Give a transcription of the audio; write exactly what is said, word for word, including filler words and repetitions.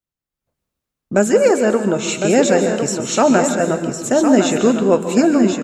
Bazylia zarówno świeża, jak i suszona stanowi cenne źródło wielu